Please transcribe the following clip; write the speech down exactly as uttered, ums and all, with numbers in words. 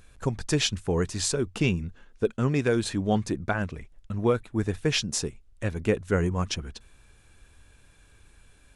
Competition for it is so keen that only those who want it badly and work with efficiency ever get very much of it.